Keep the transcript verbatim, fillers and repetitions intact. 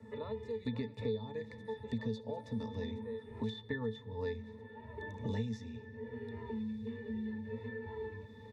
We get chaotic because ultimately we're spiritually lazy.